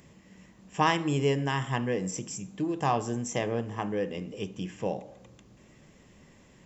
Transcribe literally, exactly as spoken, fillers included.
five million nine hundred and sixty two thousand seven hundred and eighty four